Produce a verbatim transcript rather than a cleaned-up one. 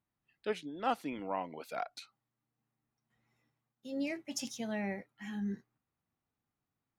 There's nothing wrong with that. In your particular um,